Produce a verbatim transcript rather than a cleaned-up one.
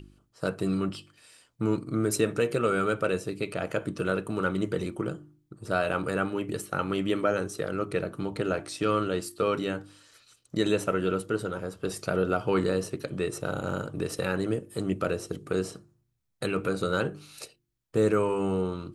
O sea, tiene mucho... mu- me- siempre que lo veo me parece que cada capítulo era como una mini película. O sea, era, era muy, estaba muy bien balanceado en lo que era como que la acción, la historia y el desarrollo de los personajes, pues claro, es la joya de ese, ca- de esa, de ese anime, en mi parecer, pues, en lo personal. Pero